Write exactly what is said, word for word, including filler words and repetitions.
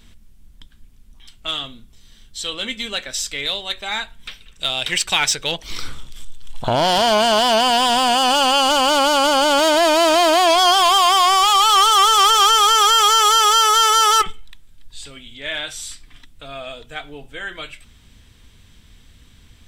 Um, so let me do like a scale like that. Uh, here's classical. So yes, uh, that will very much